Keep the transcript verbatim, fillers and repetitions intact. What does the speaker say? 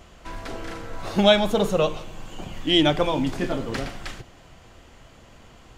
お前もそろそろいい仲間を見つけたのどうだ。